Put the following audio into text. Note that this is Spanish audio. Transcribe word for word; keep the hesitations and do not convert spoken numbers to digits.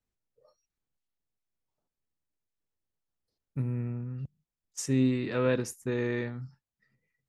Mm, sí, a ver, este.